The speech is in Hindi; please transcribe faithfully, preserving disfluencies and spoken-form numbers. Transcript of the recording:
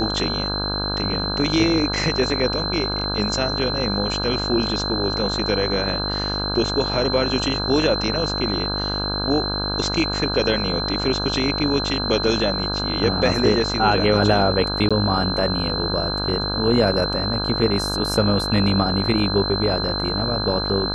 बुक चाहिए। ठीक है, तो ये एक जैसे कहता हूँ कि इंसान जो है ना इमोशनल फूल जिसको बोलते हैं उसी तरह का है। तो उसको हर बार जो चीज़ हो जाती है ना उसके लिए, वो उसकी फिर कदर नहीं होती, फिर उसको चाहिए कि वो चीज़ बदल जानी चाहिए या हाँ, पहले जैसी हो आगे वाला व्यक्ति वो मानता नहीं है वो बात, फिर वही आ जाता है ना कि फिर इस उस समय उसने नहीं मानी, फिर ईगो पे भी आ जाती है ना बात। बहुत लोग